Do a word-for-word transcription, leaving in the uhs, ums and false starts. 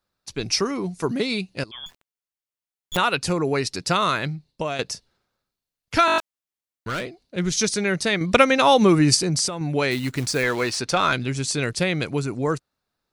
It's been true for me. Not a total waste of time, but kind of, right? It was just an entertainment. But I mean, all movies in some way you can say are a waste of time. They're just entertainment. Was it worth